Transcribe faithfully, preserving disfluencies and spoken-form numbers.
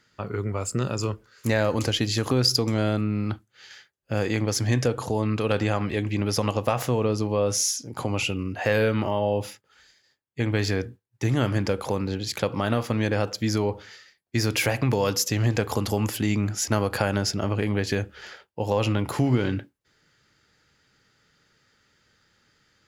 irgendwas, ne? Also ja, unterschiedliche Rüstungen, äh, irgendwas im Hintergrund oder die haben irgendwie eine besondere Waffe oder sowas, einen komischen Helm auf, irgendwelche Dinge im Hintergrund. Ich glaube, meiner von mir, der hat wie so, wie so Dragon Balls, die im Hintergrund rumfliegen. Das sind aber keine, es sind einfach irgendwelche orangenen Kugeln.